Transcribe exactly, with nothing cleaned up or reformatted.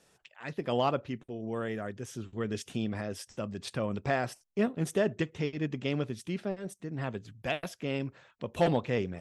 I think a lot of people worried, all right, this is where this team has stubbed its toe in the past. You know, instead dictated the game with its defense, didn't have its best game, but Paul Mulcahy, man,